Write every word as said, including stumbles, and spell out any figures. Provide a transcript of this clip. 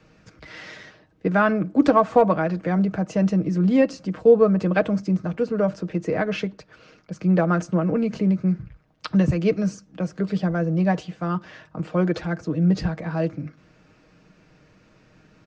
Wir waren gut darauf vorbereitet. Wir haben die Patientin isoliert, die Probe mit dem Rettungsdienst nach Düsseldorf zur P C R geschickt. Das ging damals nur an Unikliniken. Und das Ergebnis, das glücklicherweise negativ war, am Folgetag so im Mittag erhalten.